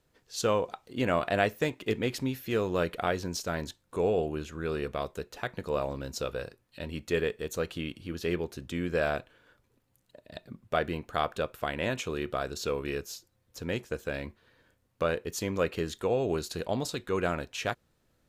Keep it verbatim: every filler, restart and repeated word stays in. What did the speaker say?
So, you know, and I think it makes me feel like Eisenstein's goal was really about the technical elements of it. And he did it. It's like he, he was able to do that by being propped up financially by the Soviets to make the thing. But it seemed like his goal was to almost like go down a check